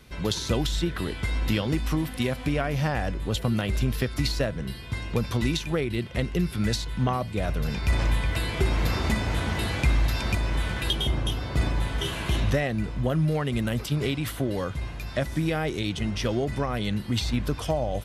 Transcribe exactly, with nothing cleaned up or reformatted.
was so secret, the only proof the F B I had was from nineteen fifty-seven, when police raided an infamous mob gathering. Then, one morning in nineteen eighty-four, F B I agent Joe O'Brien received a call